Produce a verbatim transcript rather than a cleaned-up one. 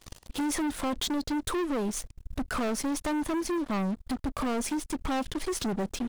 He's unfortunate in two ways, because he's done something wrong and because he's deprived of his liberty.